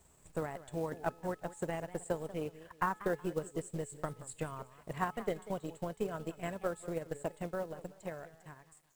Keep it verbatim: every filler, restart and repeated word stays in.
threat toward a Port of Savannah facility after he was dismissed from his job. It happened in twenty twenty on the anniversary of the September eleventh terror attacks.